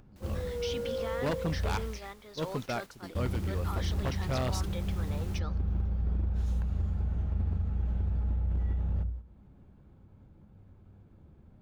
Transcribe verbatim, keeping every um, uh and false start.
She began Welcome back. Welcome back to the Overview Effect podcast. Into an angel.